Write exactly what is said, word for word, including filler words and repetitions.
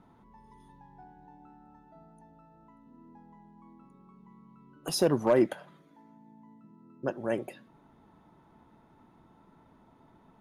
I said ripe. I meant rank.